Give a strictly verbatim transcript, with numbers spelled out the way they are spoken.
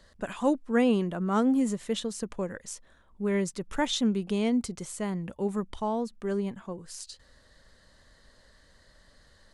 But hope reigned among his official supporters, whereas depression began to descend over Paul's brilliant host.